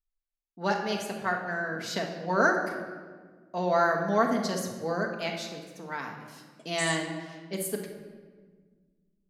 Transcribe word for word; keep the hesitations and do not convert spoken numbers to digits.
what makes a partnership work, or more than just work, actually thrive. And it's the